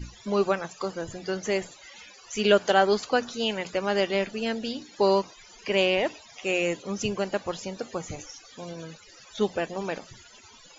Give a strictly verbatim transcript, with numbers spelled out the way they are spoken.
muy buenas cosas. Entonces, si lo traduzco aquí en el tema del Airbnb, puedo creer que un cincuenta por ciento pues es un súper número.